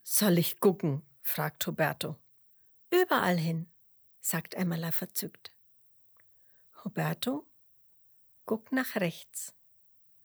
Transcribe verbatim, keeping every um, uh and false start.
Soll ich gucken?, fragt Huberto. Überall hin, sagt Emmerle verzückt. Huberto, guck nach rechts.